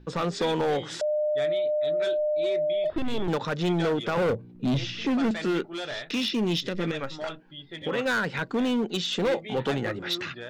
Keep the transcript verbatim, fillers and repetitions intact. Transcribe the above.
山荘のきゅうにんの歌人の歌を一首ずつ記詩にしたためました。これが百人一首の元になりました。